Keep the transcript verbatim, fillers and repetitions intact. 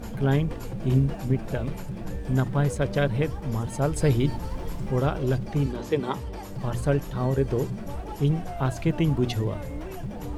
ᱠᱞᱟᱭᱮᱱᱴ, ᱤᱧ ᱢᱤᱫᱴᱟᱝ ᱱᱟᱯᱟᱭ ᱥᱟᱪᱟᱨᱦᱮᱫ ᱢᱟᱨᱥᱟᱞ ᱥᱟᱹᱦᱤᱡ ᱚᱲᱟᱜ ᱞᱟᱹᱠᱛᱤ ᱱᱟᱥᱮᱱᱟᱜ ᱯᱟᱨᱥᱟᱞ ᱴᱷᱟᱶ ᱨᱮᱫᱚ ᱤᱧ ᱟᱥᱠᱮᱛᱤᱧ ᱵᱩᱡᱷᱟᱹᱣᱟ ᱾